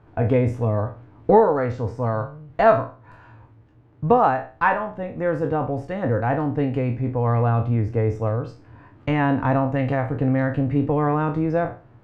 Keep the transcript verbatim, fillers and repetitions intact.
a gay slur or a racial slur ever. But I don't think there's a double standard. I don't think gay people are allowed to use gay slurs, and I don't think African American people are allowed to use